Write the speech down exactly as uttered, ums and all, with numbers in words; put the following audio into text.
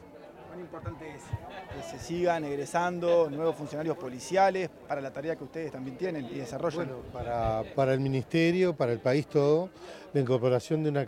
Cuán importante es que se sigan egresando nuevos funcionarios policiales para la tarea que ustedes también tienen y desarrollan. Bueno, para, para el Ministerio, para el país todo, la incorporación de una